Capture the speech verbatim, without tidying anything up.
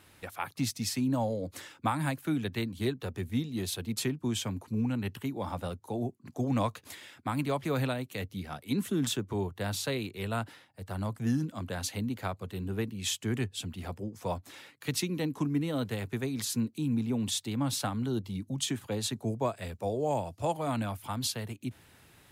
Ja, faktisk de senere år. Mange har ikke følt, at den hjælp, der bevilges, og de tilbud, som kommunerne driver, har været gode nok. Mange de oplever heller ikke, at de har indflydelse på deres sag, eller at der er nok viden om deres handicap og den nødvendige støtte, som de har brug for. Kritikken den kulminerede, da bevægelsen En Million Stemmer samlede de utilfredse grupper af borgere og pårørende og fremsatte et